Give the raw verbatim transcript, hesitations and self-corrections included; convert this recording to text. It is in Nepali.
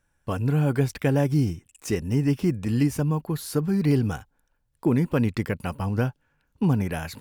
पन्ध्र अगस्टका लागि चेन्नईदेखि दिल्लीसम्मको सबै रेलमा कुनै पनि टिकट नपाउँदा म निराश भएँ।